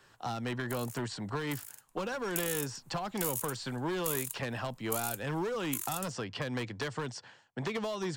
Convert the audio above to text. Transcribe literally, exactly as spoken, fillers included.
uh, maybe you're going through some grief. Whatever it is, talking to a person really can help you out and really, honestly, can make a difference. I mean, think of all these